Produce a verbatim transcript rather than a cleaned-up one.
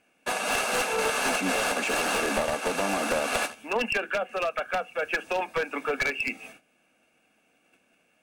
Barack Obama, da. Nu încercați să-l atacați pe acest om pentru că greșiți.